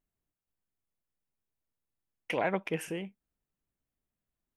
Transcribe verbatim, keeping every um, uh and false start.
Claro que sí.